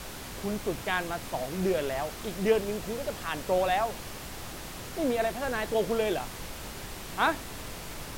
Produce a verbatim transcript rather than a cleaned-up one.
คุณฝึกการมาสองเดือนแล้วอีกเดือนนึงคุณก็จะผ่านโปรแล้วไม่มีอะไรพัฒนาตัวคุณเลยเหรอฮะ